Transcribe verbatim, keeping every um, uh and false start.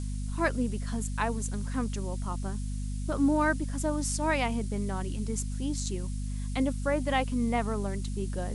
Partly because I was uncomfortable, Papa, but more because I was sorry I had been naughty and displeased you, and afraid that I can never learn to be good.